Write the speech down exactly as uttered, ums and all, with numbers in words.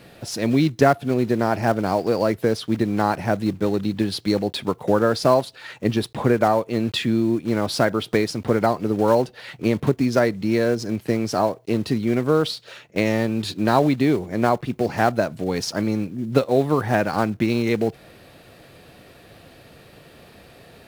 And we definitely did not have an outlet like this. We did not have the ability to just be able to record ourselves and just put it out into, you know, cyberspace and put it out into the world and put these ideas and things out into the universe. And now we do. And now people have that voice. I mean, the overhead on being able